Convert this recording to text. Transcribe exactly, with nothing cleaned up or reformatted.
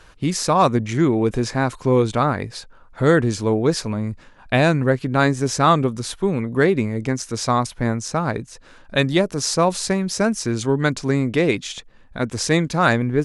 He saw the Jew with his half-closed eyes, heard his low whistling, and recognized the sound of the spoon grating against the saucepan's sides, and yet the self-same senses were mentally engaged. At the same time,